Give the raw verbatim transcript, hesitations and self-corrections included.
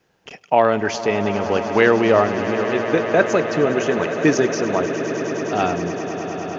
our understanding of like where we are in the universe. It, that's like to understand like physics and like um,